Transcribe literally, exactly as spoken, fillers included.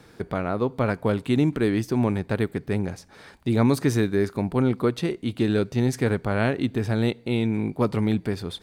preparado para cualquier imprevisto monetario que tengas. Digamos que se te descompone el coche y que lo tienes que reparar y te sale en cuatro mil pesos.